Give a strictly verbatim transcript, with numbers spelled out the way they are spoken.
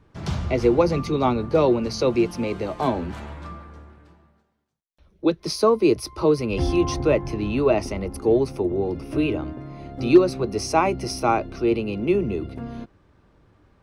as it wasn't too long ago when the Soviets made their own. With the Soviets posing a huge threat to the U S and its goals for world freedom, the U S would decide to start creating a new nuke,